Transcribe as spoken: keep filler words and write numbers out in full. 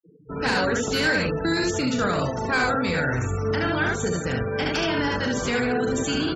power steering, cruise control, power mirrors, an alarm system, an A M F M stereo with a C D